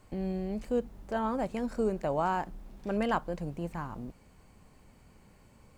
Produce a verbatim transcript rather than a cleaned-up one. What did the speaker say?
อืมคือจะนอนตั้งแต่เที่ยงคืนแต่ว่ามันไม่หลับจนถึงตีสาม